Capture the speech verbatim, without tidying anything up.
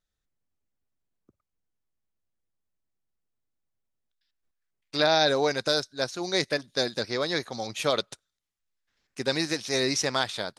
Claro, bueno, está la zunga y está el, tra- el traje de baño que es como un short, que también se, se le dice malla.